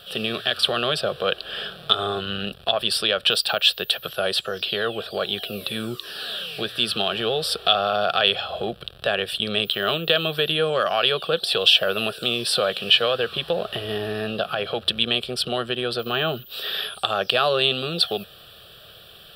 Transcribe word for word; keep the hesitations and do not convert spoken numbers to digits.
the new X four noise output. Um, obviously, I've just touched the tip of the iceberg here with what you can do with these modules. Uh, I hope that if you make your own demo video or audio clips, you'll share them with me so I can show other people, and I hope to be making some more videos of my own. Uh, Galilean Moons will